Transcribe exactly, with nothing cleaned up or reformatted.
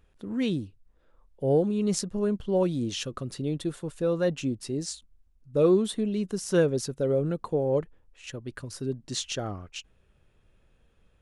three. All municipal employees shall continue to fulfill their duties. Those who leave the service of their own accord shall be considered discharged.